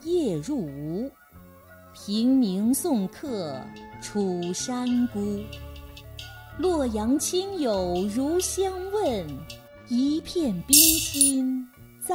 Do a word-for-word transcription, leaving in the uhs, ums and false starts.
夜入吴，平明送客楚山孤。洛阳亲友如相问，一片冰心